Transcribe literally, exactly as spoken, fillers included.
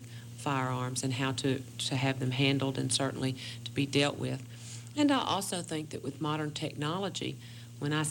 firearms and how to, to have them handled and certainly to be dealt with. And I also think that with modern technology, when I